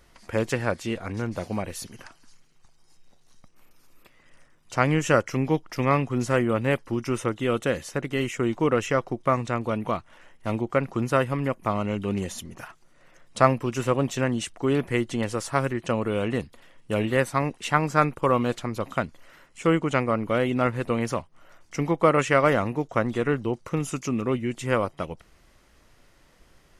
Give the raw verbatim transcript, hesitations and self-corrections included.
배제하지 않는다고 말했습니다. 장유샤 중국 중앙군사위원회 부주석이 어제 세르게이 쇼이구 러시아 국방장관과 양국 간 군사협력 방안을 논의했습니다. 장 부주석은 지난 이십구일 베이징에서 사흘 일정으로 열린 연례 샹산 포럼에 참석한 쇼이구 장관과의 이날 회동에서 중국과 러시아가 양국 관계를 높은 수준으로 유지해왔다고